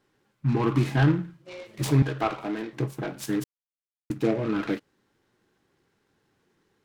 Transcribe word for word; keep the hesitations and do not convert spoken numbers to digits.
Morbihan es un departamento francés situado en la región